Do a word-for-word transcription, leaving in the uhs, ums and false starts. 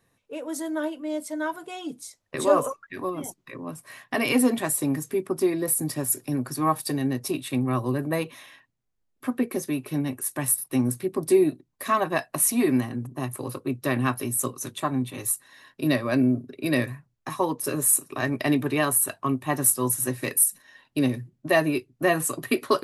it was a nightmare to navigate. It so, was, it was, it was. And it is interesting because people do listen to us in, because we're often in a teaching role, and they, probably because we can express things, people do kind of assume then, therefore, that we don't have these sorts of challenges, you know, and, you know, hold us, like anybody else, on pedestals as if it's, you know, they're the, they're the sort of people